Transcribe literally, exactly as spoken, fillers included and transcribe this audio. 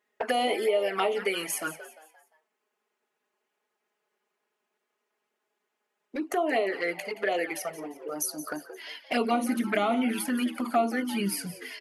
e ela é mais densa. Então é, é equilibrada a questão do, do açúcar. Eu gosto de brownie justamente por causa disso.